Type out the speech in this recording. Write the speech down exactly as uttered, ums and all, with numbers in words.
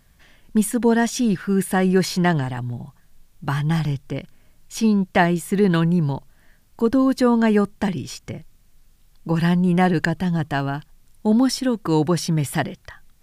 みすぼらしい風采をしながらも離れて身体するのにもご同情が寄ったりして、ご覧になる方々は面白くおぼしめされた。